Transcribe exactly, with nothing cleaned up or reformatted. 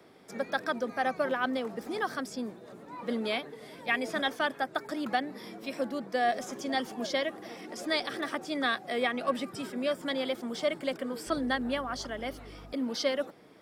بالتقدم بارابور العام ناوي ب اثنين وخمسين بالمئة، يعني سنة الفارطة تقريبا في حدود ستين ألف مشارك. السنة احنا حطينا يعني اوبجيكتيف مئة وثمانية آلاف مشارك، لكن وصلنا مئة وعشرة آلاف المشارك.